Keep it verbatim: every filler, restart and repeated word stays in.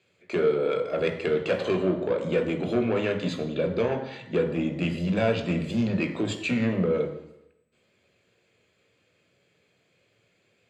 Que, avec quatre euros, quoi. Il y a des gros moyens qui sont mis là-dedans, il y a des, des villages, des villes, des costumes.